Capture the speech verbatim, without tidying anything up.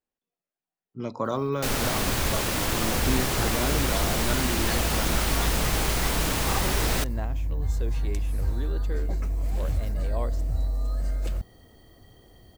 La Corolla ground the National Association of Realtors, or N A R C.